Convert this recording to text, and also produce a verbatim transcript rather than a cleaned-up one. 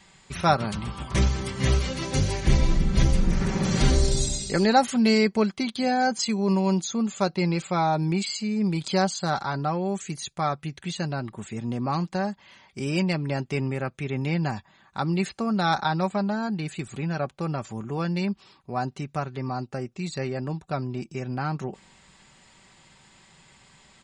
farany. Amin'ny alafiny politika tsy honohony intsony fa tena efa misy mikasa anao fitsipaham-pitokisana ny governemanta eny amin'ny anteny meram-pirenena amin'ny fotoana anaovana ny fivoriana ara-potoana voalohany ho anty parlemanta ity izay anomboka amin'ny herinandro